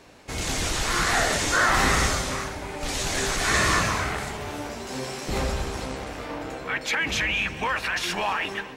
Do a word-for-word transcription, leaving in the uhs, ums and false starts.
Attention, ye worthless swine!